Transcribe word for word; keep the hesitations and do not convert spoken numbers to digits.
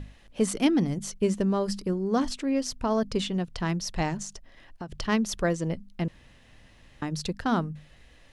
His Eminence is the most illustrious politician of times past, of times present, and times to come.